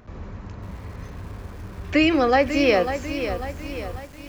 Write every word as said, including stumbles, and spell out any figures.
ты молодец